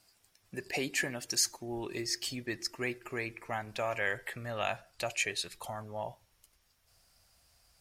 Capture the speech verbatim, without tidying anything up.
The patron of the school is Cupid's great-great-granddaughter Camilla, Duchess of Cornwall.